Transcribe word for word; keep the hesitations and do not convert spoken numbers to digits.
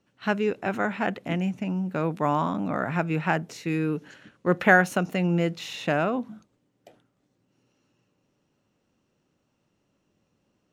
Have you ever had anything go wrong, or have you had to repair something mid-show?